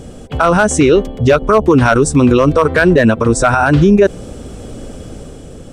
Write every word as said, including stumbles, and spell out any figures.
Alhasil, Jakpro pun harus menggelontorkan dana perusahaan hingga